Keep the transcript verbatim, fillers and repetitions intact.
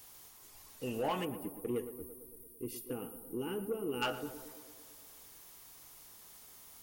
Um homem de preto está lado a lado